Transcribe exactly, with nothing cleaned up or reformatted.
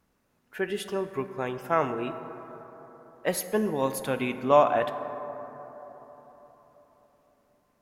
Traditional Brookline family, Aspinwall studied law at